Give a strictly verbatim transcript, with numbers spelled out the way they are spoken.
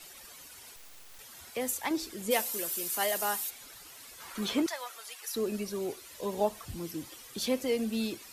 Er ist eigentlich sehr cool auf jeden Fall, aber die Hintergrundmusik ist so irgendwie so Rockmusik. Ich hätte irgendwie